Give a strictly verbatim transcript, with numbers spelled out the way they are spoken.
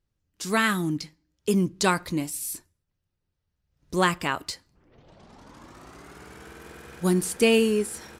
Drowned in darkness. Blackout. Once days